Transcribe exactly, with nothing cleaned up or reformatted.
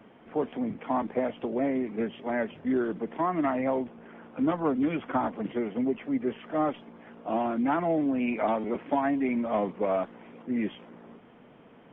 Fortunately, Tom passed away this last year, but Tom and I held a number of news conferences in which we discussed uh, not only uh, the finding of uh, these